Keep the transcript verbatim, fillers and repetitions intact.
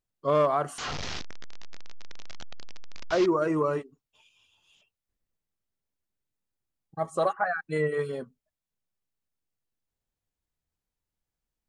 اه عارف. ايوه ايوه ايوه. انا بصراحه يعني